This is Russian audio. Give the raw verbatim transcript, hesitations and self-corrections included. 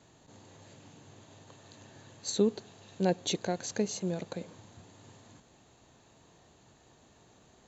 суд над чикагской семеркой